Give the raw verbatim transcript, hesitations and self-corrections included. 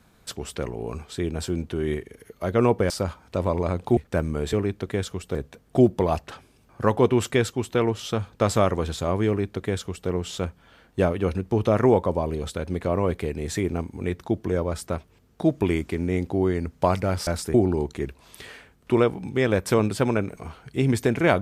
keskusteluun. Siinä syntyi aika nopeassa tavallaan tämmöisiä avioliittokeskustelut, kuplat rokotuskeskustelussa, tasa-arvoisessa avioliittokeskustelussa. Ja jos nyt puhutaan ruokavaliosta, että mikä on oikein, niin siinä niitä kuplia vasta kupliikin niin kuin padasti kuuluukin. Tulee mieleen, että se on semmoinen ihmisten reagointi.